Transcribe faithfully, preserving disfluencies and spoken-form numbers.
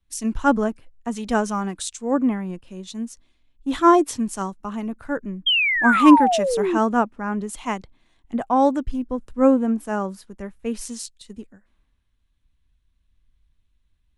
In public, as he does on extraordinary occasions, he hides himself behind a curtain, or handkerchiefs are held up round his head, and all the people throw themselves with their faces to the earth.